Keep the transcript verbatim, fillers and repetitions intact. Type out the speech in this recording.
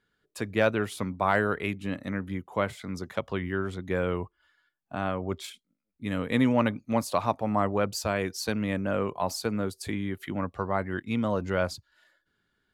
together some buyer agent interview questions a couple of years ago, uh, which, you know, anyone wants to hop on my website, send me a note. I'll send those to you if you want to provide your email address.